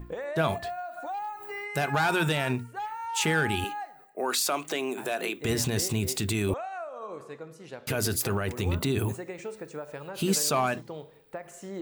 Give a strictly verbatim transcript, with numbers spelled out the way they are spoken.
Don't. That rather than charity or something that a business needs to do because it's the right thing to do, he saw it